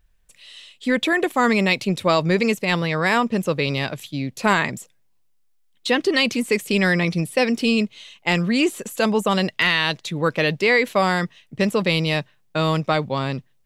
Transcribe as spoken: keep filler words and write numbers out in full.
He returned to farming in nineteen twelve, moving his family around Pennsylvania a few times. Jump to nineteen sixteen or nineteen seventeen, and Reese stumbles on an ad to work at a dairy farm in Pennsylvania owned by one